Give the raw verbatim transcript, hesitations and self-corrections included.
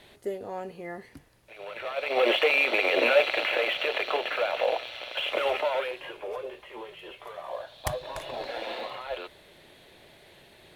thing on here. Anyone driving Wednesday evening and night could face difficult travel. Snowfall rates of one to two inches per hour. Are possible.